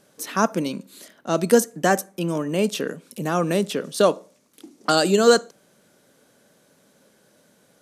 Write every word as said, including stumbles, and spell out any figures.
It's happening uh, because that's in our nature, in our nature. So, uh, you know that